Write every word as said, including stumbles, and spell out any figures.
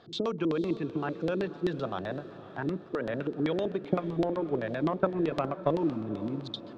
So doing, it is my earnest desire and prayer that we all become more aware not only of our own needs,